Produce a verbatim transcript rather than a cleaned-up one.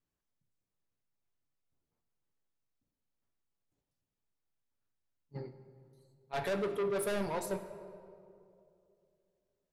مم. بعد كده الدكتور ده فاهم اصلا